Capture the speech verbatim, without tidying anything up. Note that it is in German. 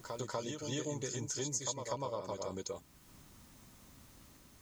zur Kalibrierung der intrinsischen Kameraparameter.